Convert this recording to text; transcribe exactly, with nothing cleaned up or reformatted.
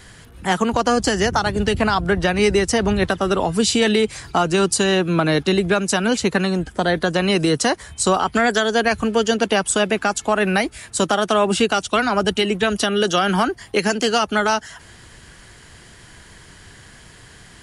এখন কথা হচ্ছে যে তারা কিন্তু এখানে আপডেট জানিয়ে দিয়েছে এবং এটা তাদের অফিসিয়ালি যে হচ্ছে মানে টেলিগ্রাম চ্যানেল, সেখানে কিন্তু তারা এটা জানিয়ে দিয়েছে। সো আপনারা যারা যারা এখন পর্যন্ত ট্যাপসোয়াপে কাজ করেন নাই, সো তারা তারা অবশ্যই কাজ করেন, আমাদের টেলিগ্রাম চ্যানেলে জয়েন হন। এখান থেকে আপনারা